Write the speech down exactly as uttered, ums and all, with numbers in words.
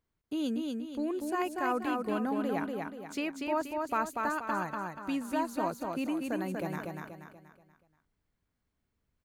ᱤᱧ ᱯᱩᱱ ᱥᱟᱭ ᱠᱟᱹᱣᱰᱤ ᱜᱚᱱᱚᱝ ᱨᱮᱭᱟᱜ ᱪᱮᱯᱷᱵᱚᱥᱥ ᱯᱟᱥᱛᱟ ᱟᱨ ᱯᱤᱡᱡᱟ ᱥᱚᱥ ᱠᱤᱨᱤᱧ ᱥᱟᱱᱟᱧ ᱠᱟᱱᱟ ᱾